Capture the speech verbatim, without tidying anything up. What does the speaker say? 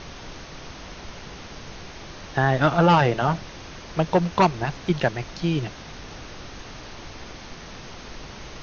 ใช่เอออร่อยเนาะมันกลมกล่อมนะกินกับแม็กกี้เนี่ย